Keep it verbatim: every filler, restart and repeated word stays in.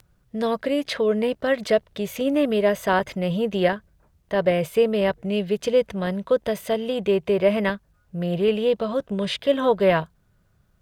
नौकरी छोड़ने पर जब किसी ने मेरा साथ नहीं दिया तब ऐसे में अपने विचलित मन को तसल्ली देते रहना मेरे लिए बहुत मुश्किल हो गया।